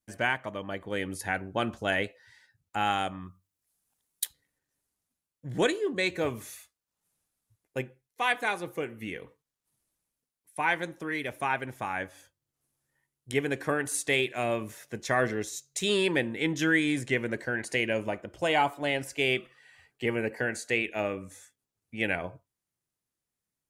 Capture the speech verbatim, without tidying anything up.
back, although Mike Williams had one play. Um, what do you make of like five thousand foot view? Five and three to five and five, given the current state of the Chargers team and injuries, given the current state of like the playoff landscape, given the current state of, you know,